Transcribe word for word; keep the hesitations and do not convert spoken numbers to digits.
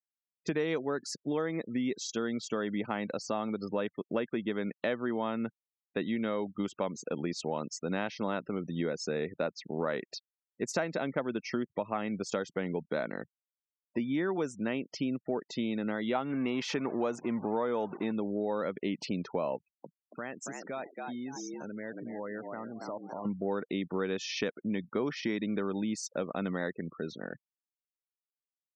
Today, we're exploring the stirring story behind a song that has life- likely given everyone that you know goosebumps at least once, the national anthem of the U S A. That's right. It's time to uncover the truth behind the Star-Spangled Banner. The year was nineteen fourteen, and our young nation was embroiled in the War of eighteen twelve. Francis Scott Keyes, an American warrior, found himself on board a British ship negotiating the release of an American prisoner.